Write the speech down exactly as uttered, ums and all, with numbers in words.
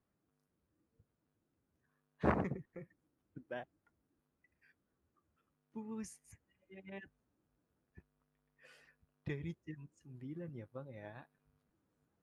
Bentar. Buset. Dari jam sembilan ya, Bang, ya?